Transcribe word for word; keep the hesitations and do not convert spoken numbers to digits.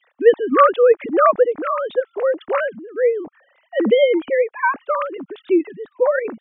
Missus Lovejoy could not but acknowledge that Florence was real, and then Harry passed on and proceeded his pouring.